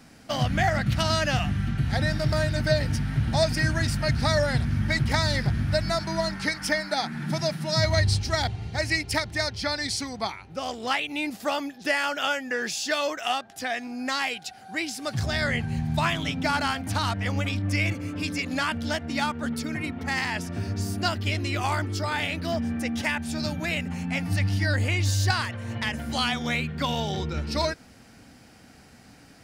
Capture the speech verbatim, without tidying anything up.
Americana. And in the main event, Aussie Reese McLaren became the number one contender for the flyweight strap as he tapped out Johnny Suba. The Lightning from Down Under showed up tonight. Reese McLaren finally got on top, and when he did, he did not let the opportunity pass. Snuck in the arm triangle to capture the win and secure his shot at flyweight gold. Short